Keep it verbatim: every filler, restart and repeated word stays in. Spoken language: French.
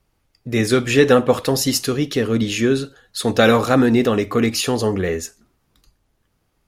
Des objets d'importance historique et religieuse sont alors ramenés dans les collections anglaises.